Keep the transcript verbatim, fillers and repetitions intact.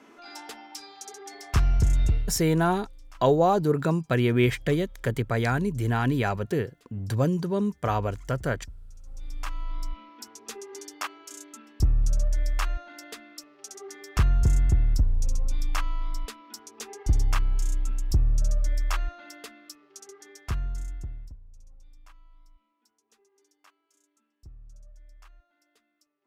सेना औवादुर्गं पर्यवेष्टयत् कतिपयानि दिनानि यावत् द्वन्द्वं प्रावर्तत च।